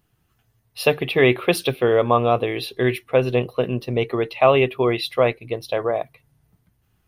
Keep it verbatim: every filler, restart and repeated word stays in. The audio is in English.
Secretary Christopher, among others, urged President Clinton to make a retaliatory strike against Iraq.